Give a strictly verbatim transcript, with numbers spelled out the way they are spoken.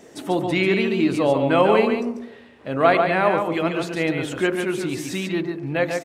His full deity, He is all-knowing. And right now, if we understand the Scriptures, He's seated next